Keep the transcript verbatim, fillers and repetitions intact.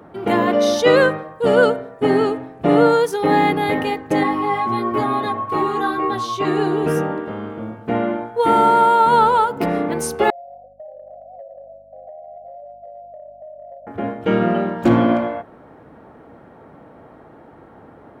Got shoes when I get to heaven, gonna put on my shoes, walk and spread.